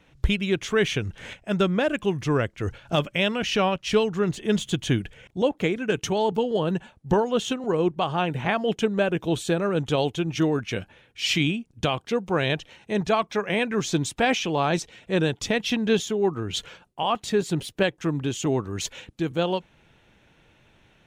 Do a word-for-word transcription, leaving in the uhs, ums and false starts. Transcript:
pediatrician, and the medical director of Anna Shaw Children's Institute, located at twelve oh one Burleson Road behind Hamilton Medical Center in Dalton, Georgia. She, Doctor Brandt, and Doctor Anderson specialize in attention disorders, autism spectrum disorders, develop